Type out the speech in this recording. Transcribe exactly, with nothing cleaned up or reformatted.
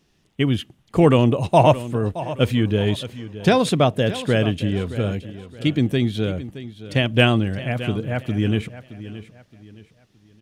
It was cordoned off for a few days. Tell us about that strategy of uh, keeping things uh, tamped down there after the after the initial.